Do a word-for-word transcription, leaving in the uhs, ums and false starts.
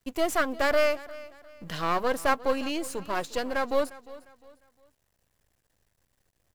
कितें सांगता रे? धा वर्सां पयलीं सुभाषचंद्र बोस